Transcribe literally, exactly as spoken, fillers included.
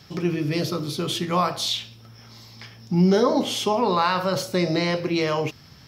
sobrevivência dos seus filhotes. Não só lavas tenebriels,